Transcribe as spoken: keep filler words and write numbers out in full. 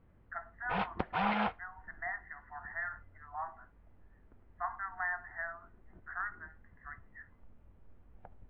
Cathedral built a mansion for her in London, Sunderland House in Curzon Street.